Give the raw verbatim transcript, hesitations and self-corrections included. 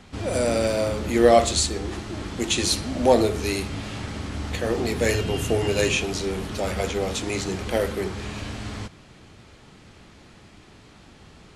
uh, Uraticin, which is one of the currently available formulations of dihydroartemisinin and piperacin,